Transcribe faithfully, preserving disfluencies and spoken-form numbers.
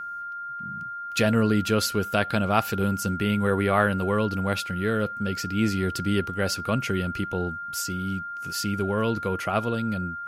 generally just with that kind of affluence and being where we are in the world in Western Europe makes it easier to be a progressive country, and people see see the world, go traveling, and